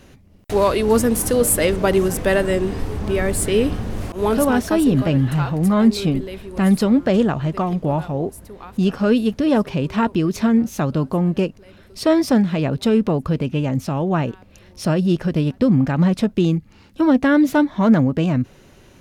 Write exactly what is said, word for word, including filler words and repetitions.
Well, it wasn't still safe, but it was better than D R C. 佢話雖然並唔係好安全，但總比留喺剛果好。而佢亦都有其他表親受到攻擊，相信係由追捕佢哋嘅人所為，所以佢哋亦都唔敢喺出邊，因為擔心可能會俾人。